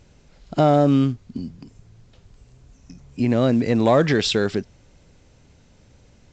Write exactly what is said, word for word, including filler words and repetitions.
Um, you know, in, in larger surf, it,